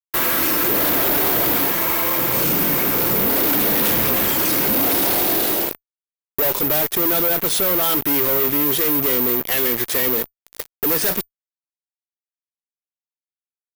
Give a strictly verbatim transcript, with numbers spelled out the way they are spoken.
Welcome back to another episode on B-Hole Reviews in Gaming and Entertainment. In this episode,